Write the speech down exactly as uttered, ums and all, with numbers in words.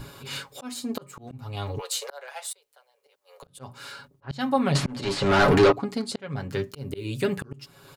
훨씬 더 좋은 방향으로 진화를 할 수 있다는 내용인 거죠. 다시 한번 말씀드리지만 우리가 콘텐츠를 만들 때 내 의견 별로